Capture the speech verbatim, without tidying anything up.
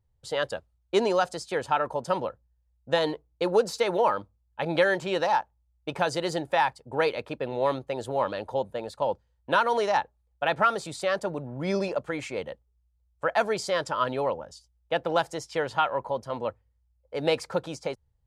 Santa in the leftist tier's hot or cold tumbler, then it would stay warm. I can guarantee you that, because it is, in fact, great at keeping warm things warm and cold things cold. Not only that, but I promise you Santa would really appreciate it. For every Santa on your list, get the leftist tier's hot or cold tumbler. It makes cookies taste